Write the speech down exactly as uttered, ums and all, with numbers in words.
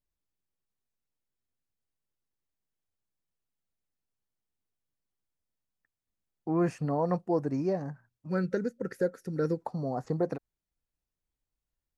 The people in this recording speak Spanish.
Uy, no, no podría. Bueno, tal vez porque estoy acostumbrado como a siempre